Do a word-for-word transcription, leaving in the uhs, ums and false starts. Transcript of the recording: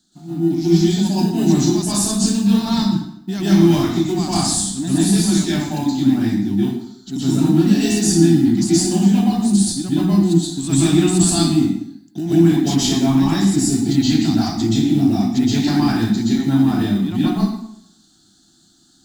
O juiz vai falar, pô, mas no ano passado você não deu nada. E agora, o que, que eu faço? Eu nem sei mais o que é a falta que não é, entendeu? Mas o problema é esse, né? Porque senão vira bagunça, vira bagunça. O zagueiro não sabe como ele pode chegar mais, porque você tem dia que dá, tem dia que não dá, tem dia que é amarelo, tem dia que não é amarelo. Vira bagunça.